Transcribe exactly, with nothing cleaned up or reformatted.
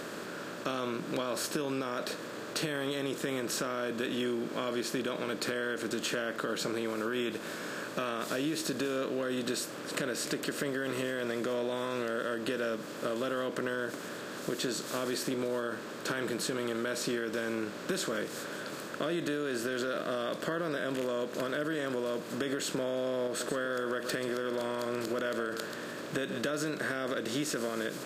um, while still not tearing anything inside that you obviously don't want to tear if it's a check or something you want to read. Uh, I used to do it where you just kind of stick your finger in here and then go along, or, or get a, a letter opener, which is obviously more time-consuming and messier than this way. All you do is there's a, a part on the envelope, on every envelope, big or small, square, rectangular, long, whatever, that doesn't have adhesive on it.